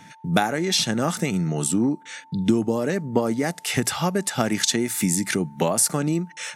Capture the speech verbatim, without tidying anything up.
برای شناخت این موضوع دوباره باید کتاب تاریخچه فیزیک رو باز کنیم